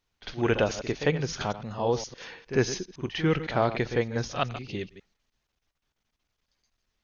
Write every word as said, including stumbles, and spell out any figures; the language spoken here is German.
wurde das Gefängniskrankenhaus des Butyrka-Gefängnis angegeben.